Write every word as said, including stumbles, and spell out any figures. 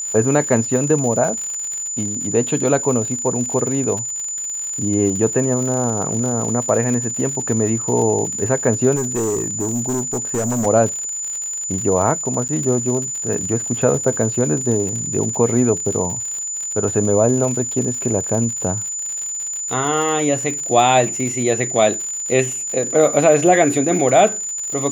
Es una canción de Morat y, y de hecho yo la conocí por un corrido. Y eh, yo tenía una, una, una pareja en ese tiempo que me dijo, esa canción es de, de un grupo que se llama Morat. Y yo, ah, ¿cómo así? Yo, yo, eh, yo he escuchado esta canción es de, de un corrido, pero, pero se me va el nombre, ¿quién es que la canta? Ah, ya sé cuál, sí, sí, ya sé cuál. Es, eh, pero, o sea, es la canción de Morat, pero fue